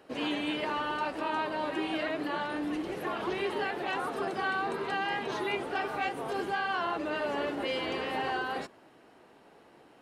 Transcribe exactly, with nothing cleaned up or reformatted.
Die Akkader wie im Land, schließt euch fest zusammen, schließt euch fest zusammen.